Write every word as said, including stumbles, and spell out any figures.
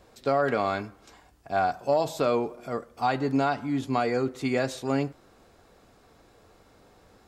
Start on. Uh, also, uh, I did not use my O T S link.